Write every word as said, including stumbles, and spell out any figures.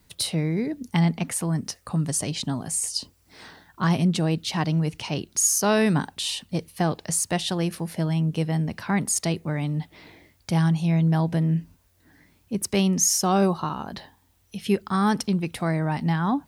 too, and an excellent conversationalist. I enjoyed chatting with Kate so much. It felt especially fulfilling given the current state we're in down here in Melbourne. It's been so hard. If you aren't in Victoria right now,